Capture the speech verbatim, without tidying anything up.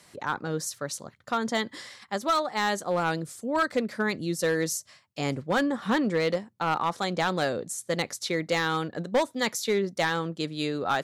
Atmos for select content, as well as allowing four concurrent users and one hundred uh, offline downloads. The next tier down, the both next tiers down give you uh,